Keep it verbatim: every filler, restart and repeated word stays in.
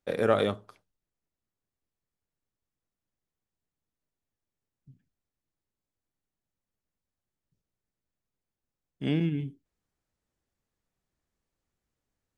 ايه رأيك؟ امم